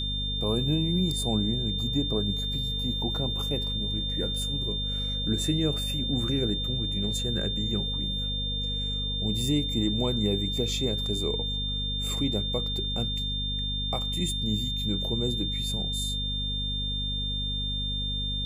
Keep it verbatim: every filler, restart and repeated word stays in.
Dans une nuit sans lune, guidé par une cupidité qu'aucun prêtre n'aurait pu absoudre, le Seigneur fit ouvrir les tombes d'une ancienne abbaye en ruine. On disait que les moines y avaient caché un trésor, fruit d'un pacte impie. Artus n'y vit qu'une promesse de puissance.